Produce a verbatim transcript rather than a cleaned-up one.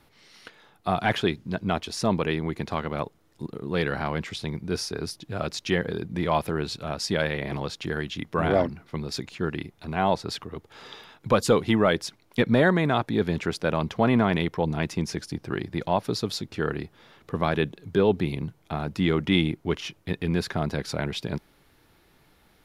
Uh, actually, n- not just somebody, and we can talk about l- later how interesting this is. Uh, it's Jer- the author is uh, C I A analyst Jerry G. Brown right. from the Security Analysis Group. But so he writes, it may or may not be of interest that on the twenty-ninth of April nineteen sixty-three, the Office of Security provided Bill Bean, uh, D O D, which in, in this context I understand